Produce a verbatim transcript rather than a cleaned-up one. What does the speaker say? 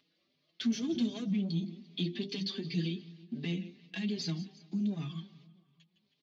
Toujours de robe unie, il peut être gris, bai, alezan ou noir.